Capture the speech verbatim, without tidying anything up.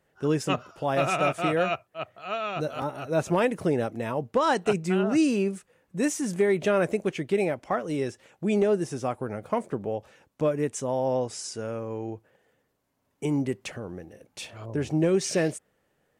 They'll leave some playa stuff here. Uh, that's mine to clean up now. But they do leave. This is very, John, I think what you're getting at partly is we know this is awkward and uncomfortable, but it's also indeterminate. Oh. There's no sense.